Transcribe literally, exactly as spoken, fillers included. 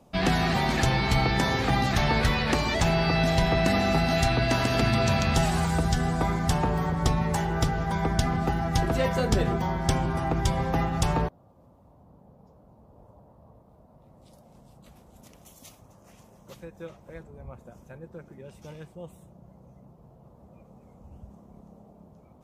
짠네요.ご清聴ありがとうございました。チャンネル登録よろしくお願いします。